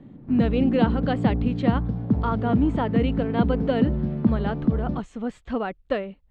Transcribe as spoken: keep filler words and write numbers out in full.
नवीन ग्राहकासाठीच्या आगामी सादरीकरणाबद्दल मला थोडं अस्वस्थ वाटतंय.